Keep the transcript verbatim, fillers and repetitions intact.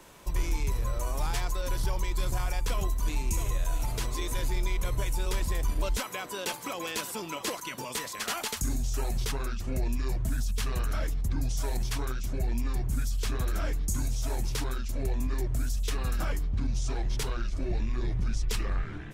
I asked her to show me just how that dope feel. She said she need to pay tuition, but drop down to the floor and assume the fucking position. Huh? Do something strange for a little piece of change. Hey. Do something strange for a little piece of change. Hey. Do something strange for a little piece of change. Hey. Do something strange for a little piece of change.